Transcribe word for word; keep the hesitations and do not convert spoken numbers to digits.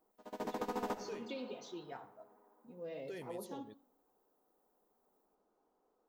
这一点是一样的，因为对，没错。